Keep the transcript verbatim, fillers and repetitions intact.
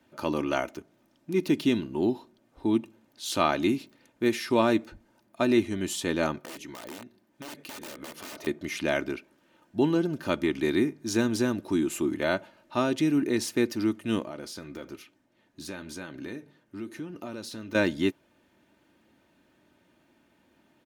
kalırlardı. Nitekim Nuh, Hud, Salih ve Şuayb aleyhümüsselam ecmaîn Mekke'de vefat etmişlerdir. Bunların kabirleri Zemzem kuyusuyla Hacerül Esved rüknü arasındadır. Zemzemle rükün arasında yet